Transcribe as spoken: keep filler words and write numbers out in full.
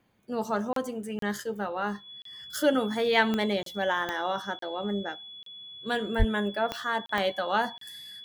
หนูขอโทษจริงๆนะคือแบบว่าคือหนูพยายาม manage เวลาแล้วอะค่ะแต่ว่ามันแบบมันมันมันก็พลาดไปแต่ว่า